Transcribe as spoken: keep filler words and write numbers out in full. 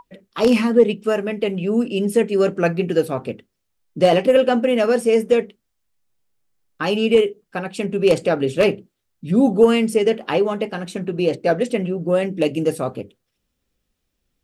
I have a requirement and you insert your plug into the socket. The electrical company never says that I need a connection to be established, right? You go and say that I want a connection to be established and you go and plug in the socket.